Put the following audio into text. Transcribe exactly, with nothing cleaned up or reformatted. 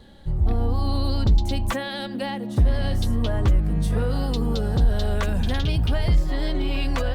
Oh, to take time, gotta trust who I let control. Got me questioning what